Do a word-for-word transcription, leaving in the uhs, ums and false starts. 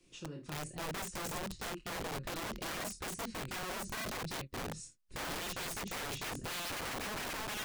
advice, and this does not take into account any specific goals and objectives, financial situations, and